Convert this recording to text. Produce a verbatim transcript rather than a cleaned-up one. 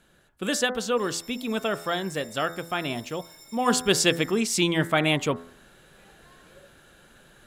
For this episode, we're speaking with our friends at Zarka Financial, more specifically, Senior Financial.